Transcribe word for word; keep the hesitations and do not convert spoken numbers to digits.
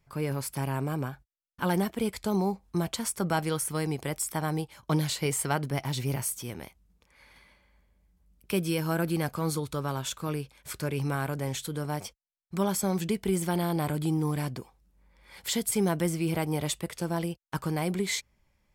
ako jeho stará mama, ale napriek tomu ma často bavil svojimi predstavami o našej svadbe, až vyrastieme. Keď jeho rodina konzultovala školy, v ktorých má Roden študovať, bola som vždy prizvaná na rodinnú radu. Všetci ma bezvýhradne rešpektovali ako najbližší